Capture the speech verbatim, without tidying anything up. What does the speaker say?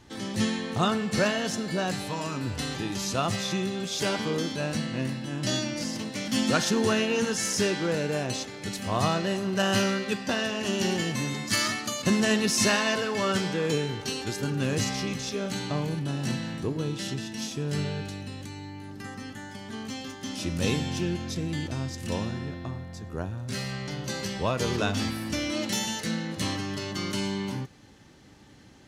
On present platform, the soft shoe shuffle dance. Brush away the cigarette ash that's falling down your pants. And then you sadly wonder, does the nurse treat your old man the way she should? She made you tea, asked for your autograph. What a laugh.